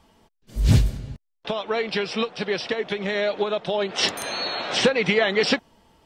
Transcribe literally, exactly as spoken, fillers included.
Rangers look to be escaping here with a point. Seny Dieng, it's a